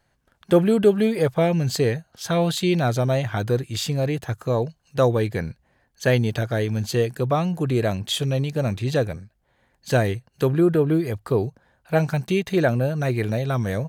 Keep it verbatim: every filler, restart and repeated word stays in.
W W एफआ मोनसे साहसी नाजानाय हादोर इसिङारि थाखोआव दावबायगोन जायनि थाखाय मोनसे गोबां गुदि रां थिसननायनि गोनांथि जागोन, जाय डब्ल्यू डब्ल्यू एफखौ रांखान्थि थैलांनो नागिरनाय लामायाव